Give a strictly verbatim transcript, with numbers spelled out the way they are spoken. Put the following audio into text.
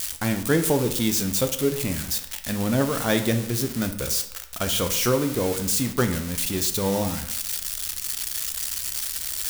I am grateful that he is in such good hands, and whenever I again visit Memphis, I shall surely go and see Brigham if he is still alive.